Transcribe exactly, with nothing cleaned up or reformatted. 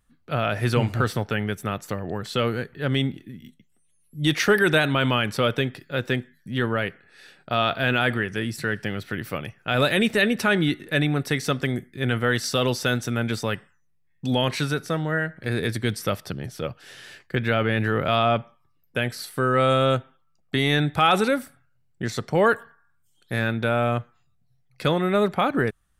uh, his own mm-hmm. personal thing that's not Star Wars. So, I mean, you triggered that in my mind. So I think I think you're right. Uh, and I agree. The Easter egg thing was pretty funny. I like any anytime you, anyone takes something in a very subtle sense and then just like launches it somewhere, it, it's good stuff to me. So good job, Andrew. Uh, thanks for uh, being positive, your support, and uh, killing another pod raid.